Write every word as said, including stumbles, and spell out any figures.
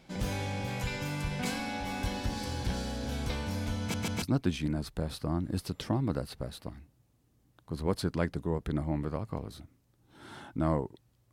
It's not the gene that's passed on, it's the trauma that's passed on. Because what's it like to grow up in a home with alcoholism? Now,